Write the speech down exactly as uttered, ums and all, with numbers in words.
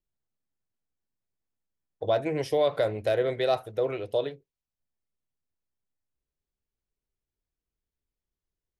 وبعدين مش هو كان تقريبا بيلعب في الدوري الايطالي؟